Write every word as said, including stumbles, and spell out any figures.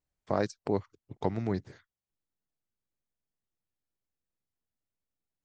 Faz, pô, eu como muito.